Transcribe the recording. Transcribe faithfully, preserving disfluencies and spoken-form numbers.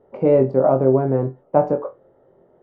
kids or other women, that's a